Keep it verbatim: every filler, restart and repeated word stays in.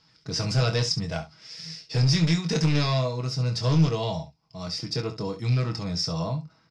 그 성사가 됐습니다. 현직 미국 대통령으로서는 처음으로 어, 실제로 또 육로를 통해서